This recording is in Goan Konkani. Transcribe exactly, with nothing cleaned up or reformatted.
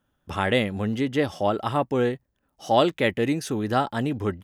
भाडें म्हणजे जे हॉल आहा पळय, हॉल कॅटरिंग सुविधा आनी भट